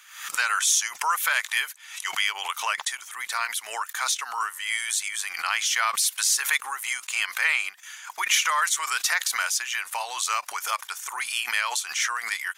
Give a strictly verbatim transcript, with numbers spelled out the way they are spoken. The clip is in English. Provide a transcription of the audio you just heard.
that are super effective. You'll be able to collect two to three times more customer reviews using Nice Job's specific review campaign, which starts with a text message and follows up with up to three emails, ensuring that your